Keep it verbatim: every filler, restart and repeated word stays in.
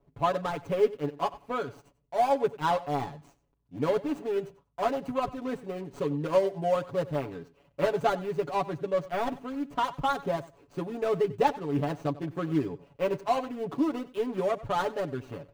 Part of my take, and up first, all without ads. You know what this means? Uninterrupted listening, so no more cliffhangers. Amazon Music offers the most ad-free top podcasts, so we know they definitely have something for you. And it's already included in your Prime membership.